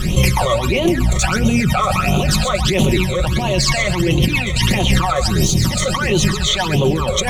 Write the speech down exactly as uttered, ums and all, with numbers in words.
Call again? Tiny Dottie. Let's play Jeopardy! Where the players stand to win huge cash prizes. It's the greatest quiz show in the world.